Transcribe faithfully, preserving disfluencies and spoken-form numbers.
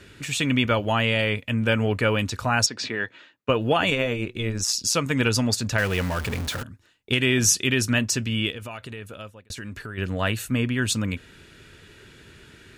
interesting to me about Y A, and then we'll go into classics here. But Y A is something that is almost entirely a marketing term. It is it is meant to be evocative of like a certain period in life, maybe, or something.